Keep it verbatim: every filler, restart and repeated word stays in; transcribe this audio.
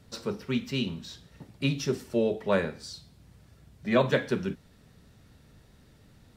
for three teams, each of four players. The object of the